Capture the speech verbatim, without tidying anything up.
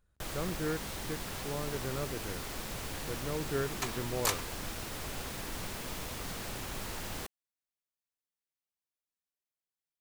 Some dirt sticks longer than other dirt, but no dirt is immortal.